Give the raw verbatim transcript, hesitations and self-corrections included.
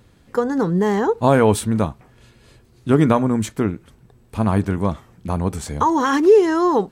거는 없나요? 아, 예, 없습니다. 여기 남은 음식들 반 아이들과 나눠 드세요. 어, 아니에요.